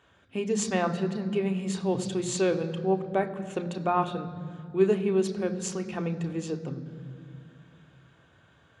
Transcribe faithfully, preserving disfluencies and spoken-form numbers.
He dismounted, and giving his horse to his servant, walked back with them to Barton, whither he was purposely coming to visit them.